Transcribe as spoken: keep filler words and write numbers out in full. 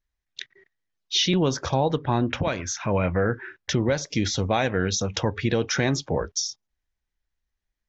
She was called upon twice, however, to rescue survivors of torpedoed transports.